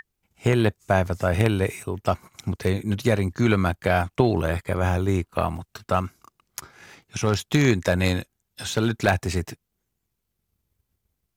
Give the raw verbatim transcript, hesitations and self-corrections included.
hellepäivä tai helleilta, mutta ei nyt järin kylmäkään, tuulee ehkä vähän liikaa, mutta tota, jos olisi tyyntä, niin jos sä nyt lähtisit